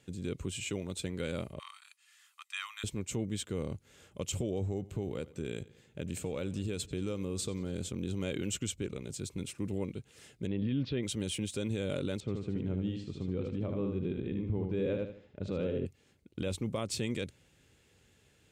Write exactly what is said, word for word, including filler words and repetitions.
de der positioner, tænker jeg. Og, og det er jo næsten utopisk at, at tro og håbe på, at, at vi får alle de her spillere med, som, som ligesom er ønskespillerne til sådan en slutrunde. Men en lille ting, som jeg synes, den her landsholdstermin har vist, og som vi også lige har været lidt inde på, det er, at altså, lad os nu bare tænke, at